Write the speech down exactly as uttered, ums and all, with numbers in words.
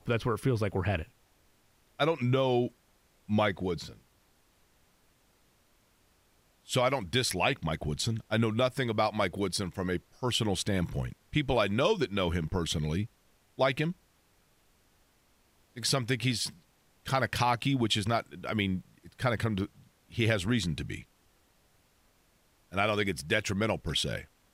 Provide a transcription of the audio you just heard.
but that's where it feels like we're headed. I don't know Mike Woodson. So I don't dislike Mike Woodson. I know nothing about Mike Woodson from a personal standpoint. People I know that know him personally like him. I think some think he's kind of cocky, which is not, I mean, it kind of comes to, he has reason to be. And I don't think it's detrimental per se.